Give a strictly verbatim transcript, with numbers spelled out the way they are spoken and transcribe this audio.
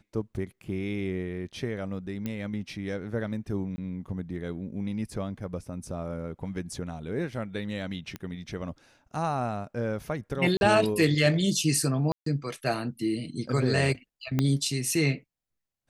perché c'erano dei miei amici, è veramente un, come dire, un, un inizio anche abbastanza convenzionale. Io c'erano dei miei amici che mi dicevano: ah, eh, fai troppo... Nell'arte gli amici sono molto importanti, i è colleghi, vero. Gli amici, sì.